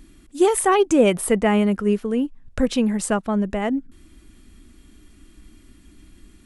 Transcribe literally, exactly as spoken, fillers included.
Yes, I did, said Diana gleefully, perching herself on the bed.